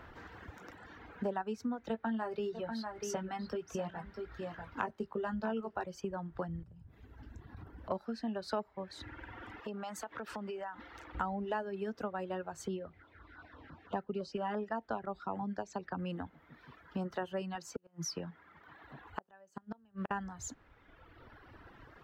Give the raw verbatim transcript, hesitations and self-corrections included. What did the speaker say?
Del abismo trepan ladrillos, trepan ladrillos cemento, y tierra, cemento y tierra, articulando algo parecido a un puente. Ojos en los ojos, inmensa profundidad, a un lado y otro baila el vacío. La curiosidad del gato arroja ondas al camino, mientras reina el silencio, atravesando membranas,